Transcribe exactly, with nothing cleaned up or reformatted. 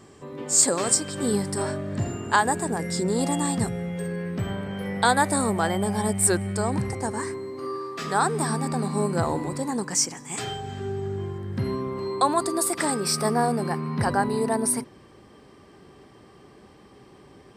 正直に言うとあなたが気に入らないの。あなたを真似ながらずっと思ってたわ。なんであなたの方が表なのかしらね。表の世界に従うのが鏡裏の世界。